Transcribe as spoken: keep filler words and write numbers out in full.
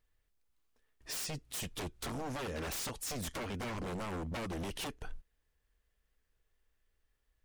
Si tu te trouvais à la sortie du corridor menant au banc de l'équipe,